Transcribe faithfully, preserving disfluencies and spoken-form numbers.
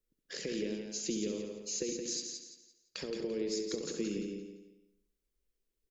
Cheia, Theo, Seits, Cowboys, Gochfi.